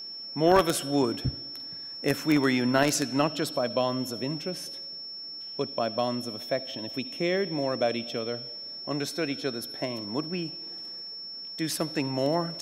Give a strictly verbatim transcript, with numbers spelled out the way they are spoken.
More of us would if we were united not just by bonds of interest, but by bonds of affection. If we cared more about each other, understood each other's pain, would we do something more